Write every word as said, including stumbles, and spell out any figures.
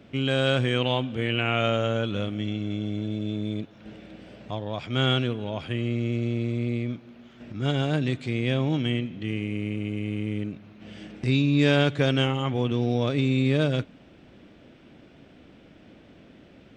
لله رب العالمين الرحمن الرحيم مالك يوم الدين إياك نعبد وإياك